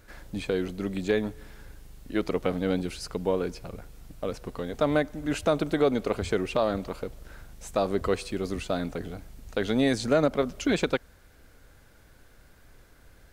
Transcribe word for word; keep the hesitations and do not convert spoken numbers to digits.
Dzisiaj już drugi dzień, jutro pewnie będzie wszystko boleć, ale, ale spokojnie. Tam jak już w tamtym tygodniu trochę się ruszałem, trochę stawy kości rozruszałem, także, także nie jest źle, naprawdę czuję się tak